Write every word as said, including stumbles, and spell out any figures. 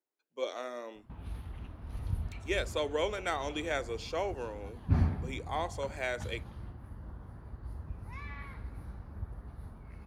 But um, yeah. So Roland not only has a showroom, but he also has a